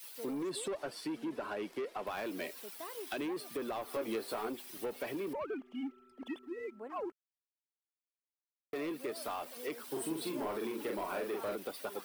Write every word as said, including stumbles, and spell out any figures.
उन्नीस सौ अस्सी की दहाई के अवाइल में अनीस बिलाफर ये सांझ वो पहली चैनल के साथ एक खुसूसी मॉडलिंग के मुआहदे पर दस्तखत